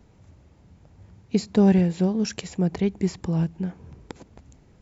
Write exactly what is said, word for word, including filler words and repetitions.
история золушки смотреть бесплатно